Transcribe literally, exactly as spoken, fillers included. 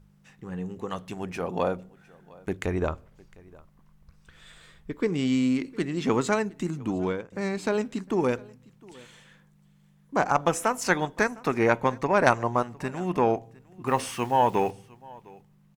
rimane comunque un ottimo gioco, eh, per carità. E quindi, quindi dicevo, Silent Hill due. Eh, Silent Hill due, beh, abbastanza contento che a quanto pare hanno mantenuto grosso modo